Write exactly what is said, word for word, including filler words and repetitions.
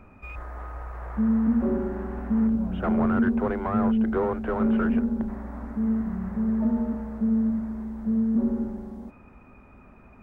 Some one hundred twenty miles to go until insertion.